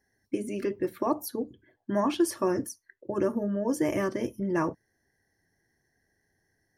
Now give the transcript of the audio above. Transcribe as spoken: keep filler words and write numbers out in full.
Besiedelt bevorzugt morsches Holz oder humose Erde in Laub.